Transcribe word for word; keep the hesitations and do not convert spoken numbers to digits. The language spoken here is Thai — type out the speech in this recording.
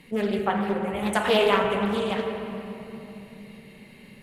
เงินรีฟันคืนแน่ๆจะพยายามเต็มที่อะ